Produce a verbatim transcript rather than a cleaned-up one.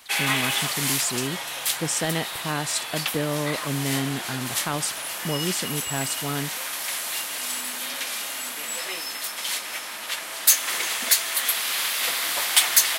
in Washington, D C. The Senate passed a bill, and then um, the House more recently passed one.